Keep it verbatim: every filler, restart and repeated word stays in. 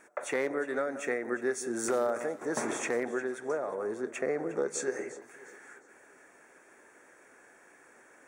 Chambered and unchambered. This is, uh, I think this is chambered as well. Is it chambered? Let's see.